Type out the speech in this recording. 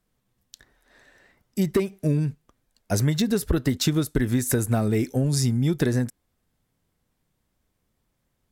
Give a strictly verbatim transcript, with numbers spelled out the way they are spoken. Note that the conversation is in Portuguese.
Item um. As medidas protetivas previstas na Lei onze mil trezentos